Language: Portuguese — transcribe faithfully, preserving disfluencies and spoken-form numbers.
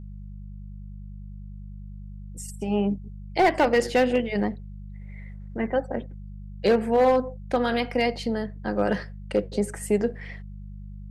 Sim. É, talvez te ajude, né? Mas tá certo. Eu vou tomar minha creatina agora, que eu tinha esquecido.